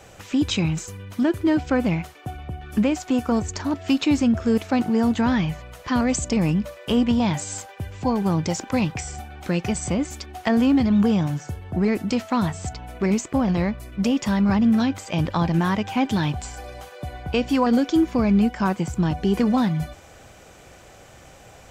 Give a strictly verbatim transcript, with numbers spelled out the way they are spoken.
Features: look no further. This vehicle's top features include front-wheel drive, power steering, A B S, four-wheel disc brakes, brake assist, aluminum wheels, rear defrost, rear spoiler, daytime running lights and automatic headlights. If you are looking for a new car, this might be the one.